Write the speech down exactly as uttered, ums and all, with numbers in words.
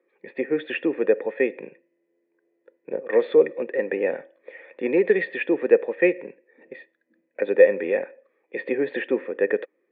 ist die höchste Stufe der Propheten. Rasul und Anbiya. Die niedrigste Stufe der Propheten, ist, also der Anbiya, ist die höchste Stufe der Getroffenen.